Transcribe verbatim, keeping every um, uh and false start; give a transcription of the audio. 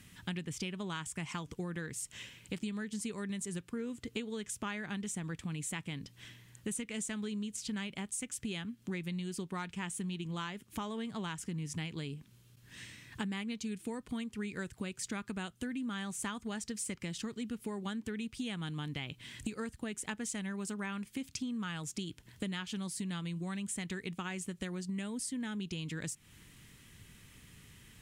under the state of Alaska health orders. If the emergency ordinance is approved, it will expire on December twenty-second. The Sitka Assembly meets tonight at six p.m. Raven News will broadcast the meeting live following Alaska News Nightly. A magnitude four point three earthquake struck about thirty miles southwest of Sitka shortly before one thirty p.m. on Monday. The earthquake's epicenter was around fifteen miles deep. The National Tsunami Warning Center advised that there was no tsunami danger.